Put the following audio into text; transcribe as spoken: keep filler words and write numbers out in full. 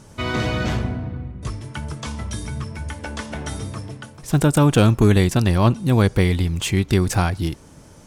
新州州長貝利珍尼安因為被廉署調查而